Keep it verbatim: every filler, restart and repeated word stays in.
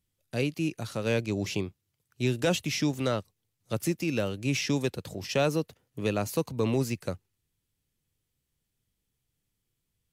הייתי אחרי הגירושים. הרגשתי שוב נער. רציתי להרגיש שוב את התחושה הזאת ולעסוק במוזיקה.